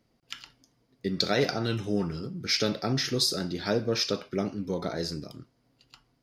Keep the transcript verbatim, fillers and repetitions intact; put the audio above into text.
In Drei-Annen-Hohne bestand Anschluss an die Halberstadt-Blankenburger Eisenbahn.